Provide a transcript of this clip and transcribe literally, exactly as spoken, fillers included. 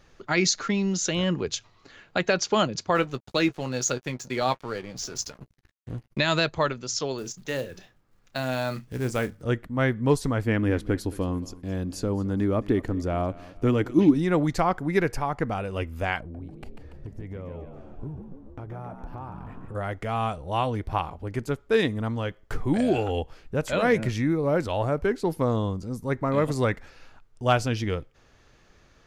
ice cream sandwich. Like, that's fun. It's part of the playfulness, I think, to the operating system. Yeah. Now that part of the soul is dead. Um, it is. I like my most of my family has Pixel phones, and so when the new update comes out, they're like, "Ooh, you know, we talk, we get to talk about it like that week." Like they go, "Ooh, I got pie," or "I got lollipop." Like it's a thing, and I'm like, "Cool, yeah. that's oh, right," because yeah. you guys all have Pixel phones. And it's like my yeah. wife was like, last night she goes,